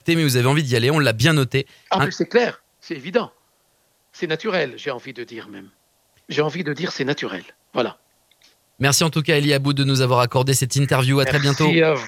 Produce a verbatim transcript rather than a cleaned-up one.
mais vous avez envie d'y aller, on l'a bien noté. Ah, Un... mais c'est clair, c'est évident. C'est naturel, j'ai envie de dire même. J'ai envie de dire c'est naturel. Voilà. Merci en tout cas, Elie Aboud, de nous avoir accordé cette interview. À Merci très bientôt. À vous.